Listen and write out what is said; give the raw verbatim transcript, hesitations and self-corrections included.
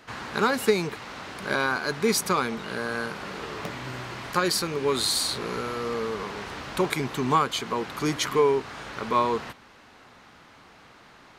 And I think uh, at this time uh, Tyson was uh, talking too much about Klitschko, about